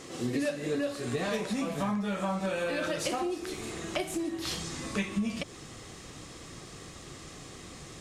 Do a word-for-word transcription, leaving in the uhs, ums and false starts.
Le, le, c'est bien. Technique van de, van de stad. Ethniek. Ethniek. Techniek.